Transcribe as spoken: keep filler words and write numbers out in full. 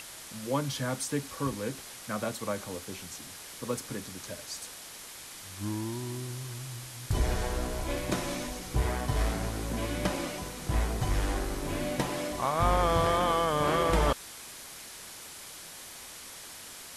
One chapstick per lip. Now that's what I call efficiency. But let's put it to the test. Ah.